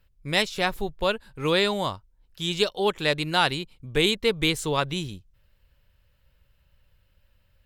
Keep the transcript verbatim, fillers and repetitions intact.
में शैफ्फ उप्पर रोहें होआ की जे होटलै दी न्हारी बेही ते बेसोआदी ही।